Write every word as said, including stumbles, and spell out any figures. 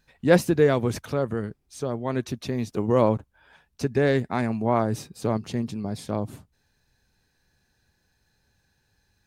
Yesterday I was clever, so I wanted to change the world. Today I am wise, so I'm changing myself.